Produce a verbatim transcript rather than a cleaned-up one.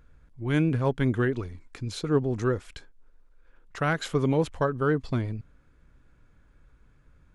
Wind helping greatly, considerable drift. Tracks for the most part very plain.